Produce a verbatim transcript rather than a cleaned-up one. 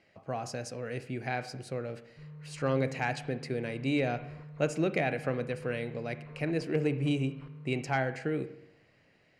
process, or if you have some sort of strong attachment to an idea, let's look at it from a different angle. Like, can this really be the entire truth?